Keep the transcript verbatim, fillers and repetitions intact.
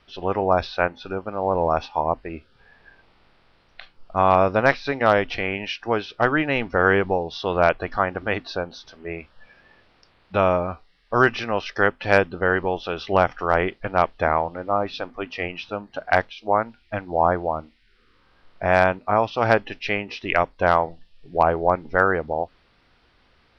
It's a little less sensitive and a little less hoppy. Uh, the next thing I changed was I renamed variables so that they kind of made sense to me. The original script had the variables as left, right, and up, down, and I simply changed them to x one and y one. And I also had to change the up, down, y one variable